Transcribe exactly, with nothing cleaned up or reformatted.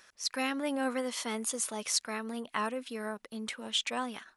Scrambling over the fence is like scrambling out of Europe into Australia.